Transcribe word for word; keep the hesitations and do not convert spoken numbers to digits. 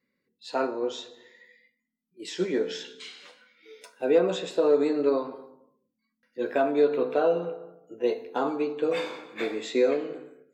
salvos y suyos. Habíamos estado viendo el cambio total de ámbito, de visión,